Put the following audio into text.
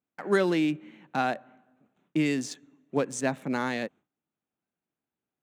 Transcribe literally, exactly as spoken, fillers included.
That really uh, is what Zephaniah